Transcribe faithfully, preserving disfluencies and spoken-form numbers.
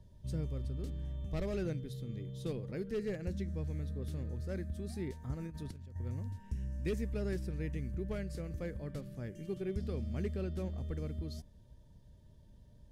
ఉత్సాహపరచదు, పర్వాలేదు అనిపిస్తుంది. So Raviteja energetic performance కోసం ఒకసారి చూసి ఆనందించవచ్చని చెప్పగలను. దేశీ ప్లాజా ఇస్తున్న rating two point seven five out of five. ఇంకొక రివ్యూతో మళ్ళీ కలుద్దాం. అప్పటి వరకు